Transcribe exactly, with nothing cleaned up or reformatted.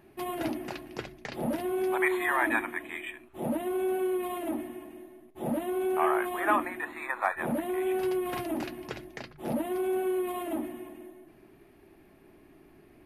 Let me see your identification. All right, we don't need to see his identification.